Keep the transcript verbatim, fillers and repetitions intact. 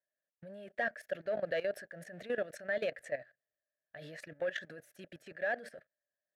Мне и так с трудом удается концентрироваться на лекциях. А если больше двадцати пяти градусов,